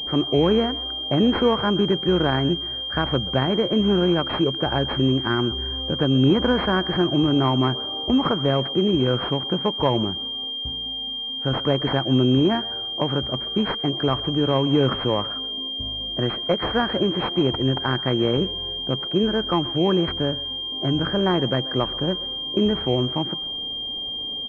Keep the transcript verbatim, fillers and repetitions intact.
Van Ooyen en zorgaanbieder Purijn gaven beide in hun reactie op de uitzending aan dat er meerdere zaken zijn ondernomen om geweld in de jeugdzorg te voorkomen. Zo spreken zij onder meer over het advies- en klachtenbureau jeugdzorg. Er is extra geïnvesteerd in het A K J dat kinderen kan voorlichten en begeleiden bij klachten in de vorm van